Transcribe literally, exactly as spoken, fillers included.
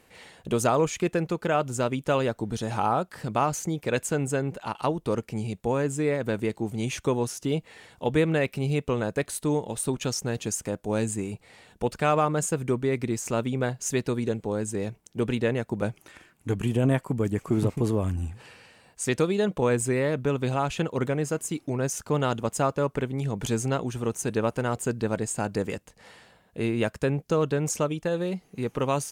Do záložky tentokrát zavítal Jakub Řehák, básník, recenzent a autor knihy Poezie ve věku vnějškovosti, objemné knihy plné textu o současné české poezii. Potkáváme se v době, kdy slavíme Světový den poezie. Dobrý den, Jakube. Dobrý den, Jakube, děkuji za pozvání. Světový den poezie byl vyhlášen organizací UNESCO na dvacátého prvního března už v roce devatenáct set devadesát devět. Jak tento den slavíte vy? Je pro vás